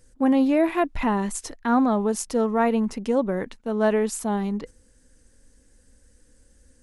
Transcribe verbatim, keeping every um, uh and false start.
When a year had passed, Alma was still writing to Gilbert the letters signed